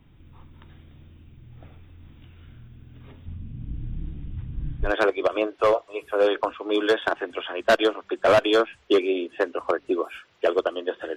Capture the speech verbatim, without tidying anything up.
al equipamiento de consumibles a centros sanitarios, hospitalarios y centros colectivos, y algo también de hostelería.